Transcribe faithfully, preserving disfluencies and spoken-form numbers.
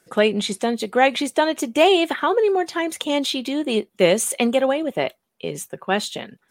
Clayton, she's done it to Greg. She's done it to Dave. How many more times can she do the, this and get away with it is the question.